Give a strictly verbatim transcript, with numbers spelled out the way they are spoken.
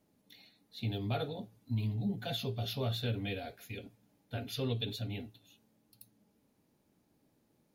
Sin embargo, ningún caso pasó a ser mera acción, tan solo pensamientos.